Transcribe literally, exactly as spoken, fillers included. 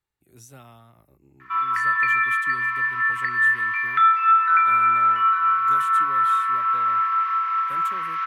za, za to, że gościłeś w dobrym poziomie dźwięku. No, gościłeś jako ten człowiek,